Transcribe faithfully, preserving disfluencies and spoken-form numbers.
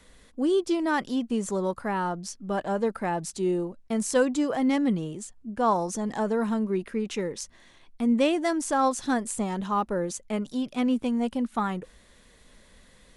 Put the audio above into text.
We do not eat these little crabs, but other crabs do, and so do anemones, gulls, and other hungry creatures. And they themselves hunt sandhoppers and eat anything they can find.